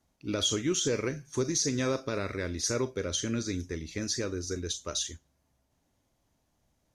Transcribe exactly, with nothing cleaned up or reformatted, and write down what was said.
La Soyuz R fue diseñada para realizar operaciones de inteligencia desde el espacio.